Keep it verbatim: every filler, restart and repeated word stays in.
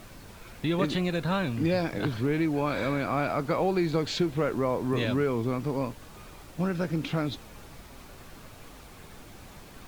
You're watching it, it at home. Yeah, it was really wide. I mean, I, I got all these like Super eight re re yeah. reels, and I thought, well, I wonder if they can trans.